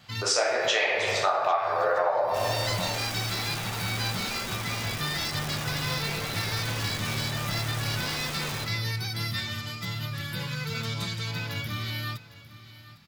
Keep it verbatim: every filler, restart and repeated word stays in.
The second James was not popular at all.